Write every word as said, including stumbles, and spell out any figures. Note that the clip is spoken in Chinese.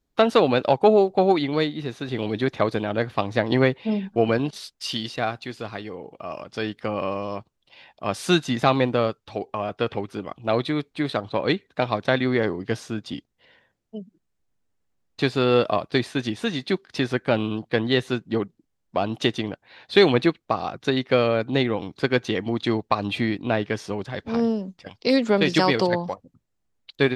但是我们哦过后过后，因为一些事情，我们就调整了那个方向，因为嗯我们旗下就是还有呃这一个呃市集上面的投呃的投资嘛，然后就就想说，诶，刚好在六月有一个市集，嗯就是呃对市集，市集就其实跟跟夜市有蛮接近的，所以我们就把这一个内容这个节目就搬去那一个时候才拍，嗯，这样，因为人比所以就较多。没有再管。